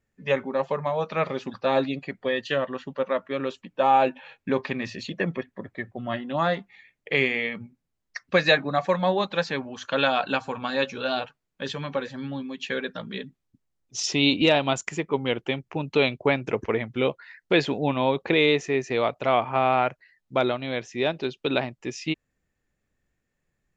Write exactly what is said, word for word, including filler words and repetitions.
de alguna forma u otra resulta alguien que puede llevarlo súper rápido al hospital, lo que necesiten, pues porque como ahí no hay, eh, pues de alguna forma u otra se busca la, la forma de ayudar. Eso me parece muy, muy chévere también. Sí, y además que se convierte en punto de encuentro. Por ejemplo, pues uno crece, se va a trabajar, va a la universidad, entonces pues la gente sí